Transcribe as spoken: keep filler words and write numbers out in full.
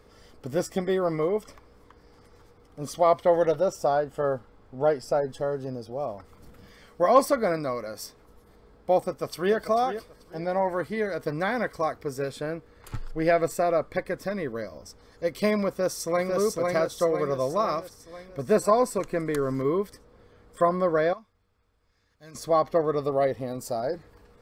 But this can be removed and swapped over to this side for right side charging as well. We're also going to notice both at the three o'clock and then over here at the nine o'clock position, we have a set of Picatinny rails. It came with this sling loop attached over to the left, but this also can be removed from the rail and swapped over to the right hand side.